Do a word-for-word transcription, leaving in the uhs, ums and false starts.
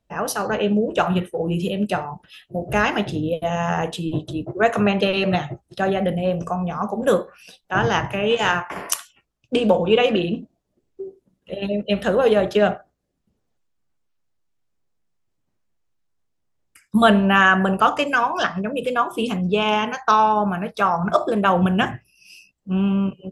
ảo, sau đó em muốn chọn dịch vụ gì thì em chọn. Một cái mà chị chị chị recommend cho em nè, cho gia đình em, con nhỏ cũng được, đó là cái à, đi bộ dưới đáy biển. Em em thử bao giờ chưa? Mình à, mình có cái nón lặn giống như cái nón phi hành gia, nó to mà nó tròn, nó úp lên đầu mình á. Ừm,